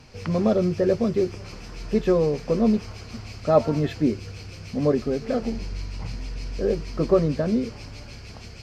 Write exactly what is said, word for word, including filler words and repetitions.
Mă mară în telefon, ce Chiccio economic, capul mi-e șpie. Mă mori cu e placul, că con intani,